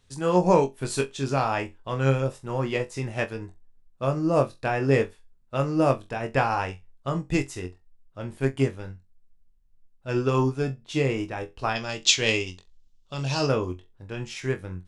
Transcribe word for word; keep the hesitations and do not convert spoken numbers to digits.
There's no hope for such as I, on earth nor yet in heaven. Unloved I live, unloved I die, unpitied, unforgiven. A loathed jade I ply my trade, unhallowed and unshriven.